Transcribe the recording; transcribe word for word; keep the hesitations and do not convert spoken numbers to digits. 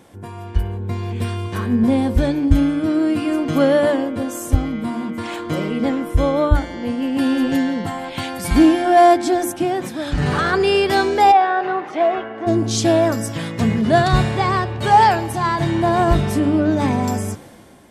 I never knew you were the someone waiting for me, 'cause we were just kids when I need a man who'll take the chance on love that burns hot enough to last.